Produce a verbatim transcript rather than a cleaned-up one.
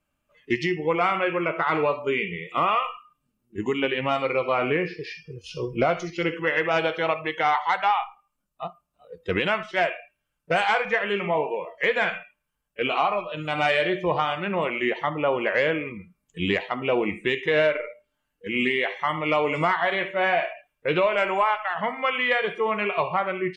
يجيب غلامه يقول له تعال وضيني، اه يقول للامام الرضا ليش ايش تسوي؟ لا تشرك بعباده ربك احدا، اه انت بنفسك. فارجع للموضوع. اذا الارض انما يرثها منه اللي حمله العلم، اللي حمله الفكر، اللي حمله المعرفه، هذول الواقع هم اللي يرثون. او هذا اللي